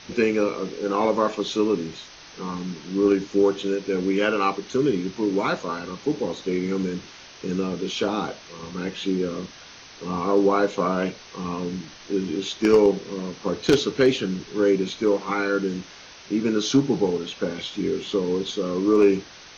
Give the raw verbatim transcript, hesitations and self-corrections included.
thing in all of our facilities. Um, really fortunate that we had an opportunity to put Wi-Fi at our football stadium and in uh, the shot. Um, actually, uh, uh, our Wi-Fi um, is, is still uh, participation rate is still higher than even the Super Bowl this past year. So it's uh, really